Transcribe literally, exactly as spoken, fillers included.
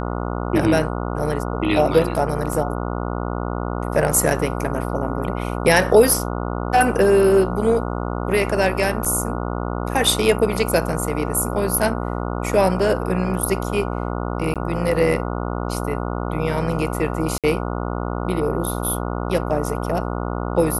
Yani ben analiz, Biliyorum, dört aynen. tane analiz aldım. Diferansiyel denklemler falan böyle. Yani o yüzden e, bunu buraya kadar gelmişsin. Her şeyi yapabilecek zaten seviyedesin. O yüzden şu anda önümüzdeki e, günlere işte dünyanın getirdiği şey biliyoruz yapay zeka. O yüzden